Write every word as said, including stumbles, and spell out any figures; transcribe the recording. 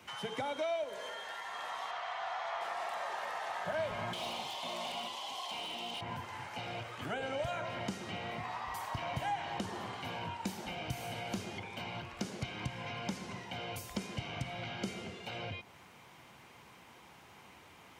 Chicago! Hey! You ready to rock? Yeah!